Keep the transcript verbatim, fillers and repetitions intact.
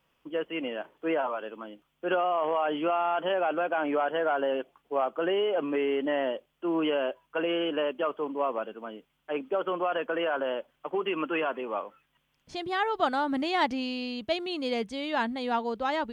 ရက်စီနေတာတွေ့ရပါတယ်ဒီမှာပြီးတော့ဟိုရွာထဲကလွှဲကန်ရွာထဲကလည်းဟိုကလေးအမေနဲ့သူ့ရဲ့ကလေးလည်းပျောက်ဆုံးသွားပါတယ်ဒီမှာအဲပျောက်ဆုံးသွားတဲ့ကလေးကလည်းအခုထိမတွေ့ရသေးပါဘူးရှင်ဖျားတို့ပေါ့နော်မနေ့ကဒီပိတ်မိနေတဲ့ကျေးရွာနှစ်ရွာကိုတွားရောက်